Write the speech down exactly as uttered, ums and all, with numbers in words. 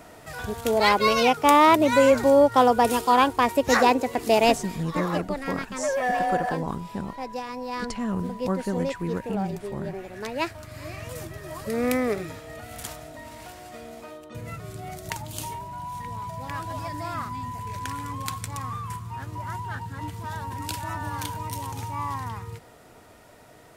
Itu rame ya kan ibu-ibu, kalau banyak orang pasti kerjaan cepat beres. Meskipun anak-anak kerjaan yang begitu sulit gitu loh ibu yang di rumah ya. Hmm.